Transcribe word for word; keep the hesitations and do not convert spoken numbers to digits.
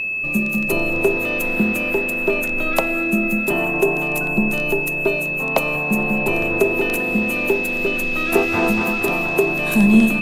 Honey.